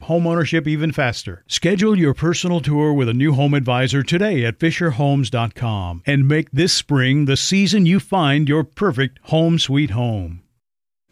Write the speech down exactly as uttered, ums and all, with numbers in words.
homeownership even faster. Schedule your personal tour with a new home advisor today at Fisher Homes dot com and make this spring the season you find your perfect home sweet home.